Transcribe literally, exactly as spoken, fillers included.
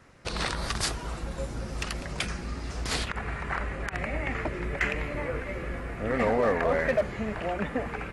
I don't know where we're. I'll get a pink one.